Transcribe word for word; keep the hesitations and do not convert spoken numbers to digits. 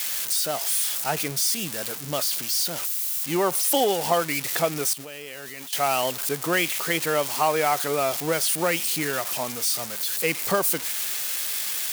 itself. I can see that it must be so. You are foolhardy to come this way, arrogant child. The great crater of Haleakala rests right here upon the summit. A perfect